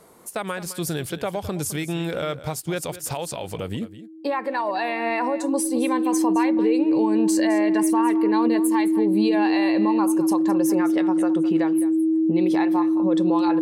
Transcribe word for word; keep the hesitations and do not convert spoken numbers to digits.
Da meintest du, es in den Flitterwochen, deswegen äh, passt du jetzt auf das Haus auf, oder wie? Ja, genau. Äh, heute musste jemand was vorbeibringen und äh, das war halt genau in der Zeit, wo wir äh, Among Us gezockt haben. Deswegen habe ich einfach gesagt, okay, dann nehme ich einfach heute Morgen alles